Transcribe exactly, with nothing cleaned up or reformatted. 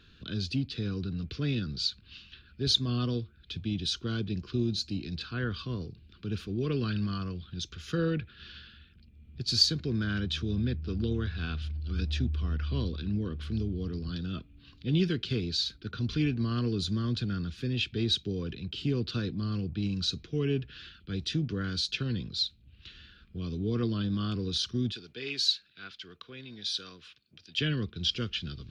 as detailed in the plans. This model to be described includes the entire hull, but if a waterline model is preferred, it's a simple matter to omit the lower half of the two-part hull and work from the waterline up. In either case, the completed model is mounted on a finished baseboard and keel-type model being supported by two brass turnings, while the waterline model is screwed to the base after acquainting yourself with the general construction of the